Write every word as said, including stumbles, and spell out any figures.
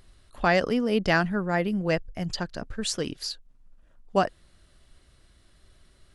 quietly laid down her riding whip and tucked up her sleeves. "What